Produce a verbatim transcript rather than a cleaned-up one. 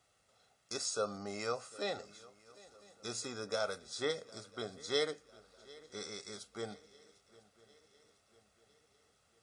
It's a meal finish. It's either got a jet, it's been jetted, it, it, it's been